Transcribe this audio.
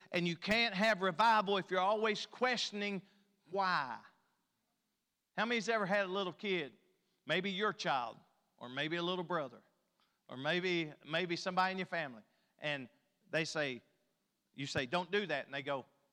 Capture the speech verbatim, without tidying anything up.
And you can't have revival if you're always questioning why. How many's ever had a little kid? Maybe your child, or maybe a little brother, or maybe maybe somebody in your family. And they say, you say, don't do that. And they go,